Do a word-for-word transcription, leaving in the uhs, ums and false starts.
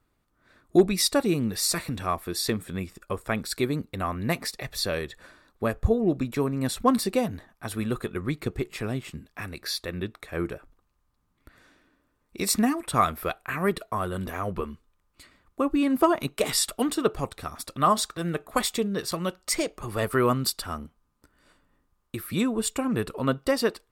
We'll be studying the second half of Symphony of Thanksgiving in our next episode, where Paul will be joining us once again as we look at the recapitulation and extended coda. It's now time for Arid Island Album, where we invite a guest onto the podcast and ask them the question that's on the tip of everyone's tongue. If you were stranded on a desert